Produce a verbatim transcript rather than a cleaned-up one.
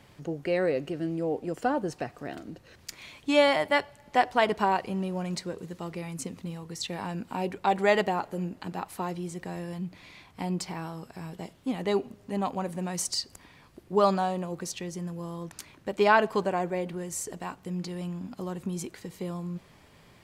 Bulgaria, given your, your father's background? Yeah, that that played a part in me wanting to work with the Bulgarian Symphony Orchestra. Um, I'd, I'd read about them about five years ago, and and how uh, they, you know, they they're not one of the most well-known orchestras in the world. But the article that I read was about them doing a lot of music for film.